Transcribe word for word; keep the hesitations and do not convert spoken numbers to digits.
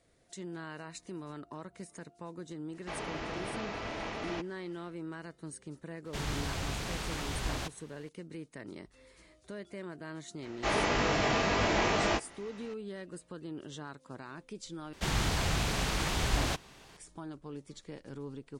Na raštimovan orkestar pogođen migratskom krizom i najnovim maratonskim pregovorima o specijalnom statusu Velike Britanije. To je tema današnje emisije. U studiju je gospodin Žarko Rakić, novi spoljnopolitičke rubrike u